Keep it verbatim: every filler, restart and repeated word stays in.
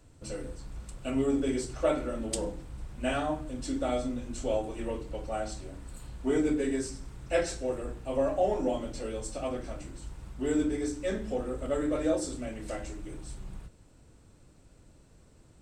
materials. And we were the biggest creditor in the world. Now, in two thousand twelve, well, he wrote the book last year, we're the biggest exporter of our own raw materials to other countries. We're the biggest importer of everybody else's manufactured goods.